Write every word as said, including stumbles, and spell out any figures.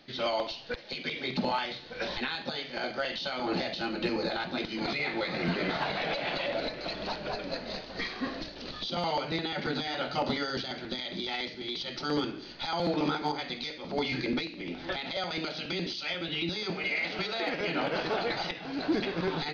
results. He beat me twice, and I think uh, Greg Sutherland had something to do with it. I think he was in with him. So then after that, a couple years after that, he asked me, he said, Truman, how old am I going to have to get before you can beat me? And hell, he must have been seventy then when he asked me that, you know.